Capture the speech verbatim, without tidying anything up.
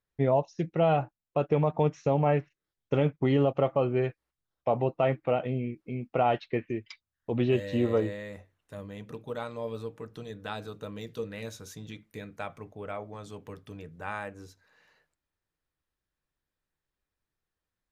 home office para ter uma condição mais tranquila para fazer, para botar em, pra- em, em prática esse objetivo aí. É, também procurar novas oportunidades. Eu também tô nessa, assim, de tentar procurar algumas oportunidades.